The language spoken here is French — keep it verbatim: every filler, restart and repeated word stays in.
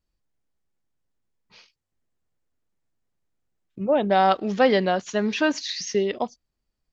Moi, là, où va, il y en a. C'est la même chose. parce que C'est, en